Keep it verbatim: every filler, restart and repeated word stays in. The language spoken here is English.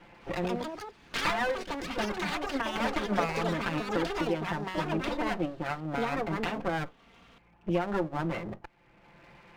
And I was sometimes my other mom when I first began homeschooling, just as a young mom and as a younger woman,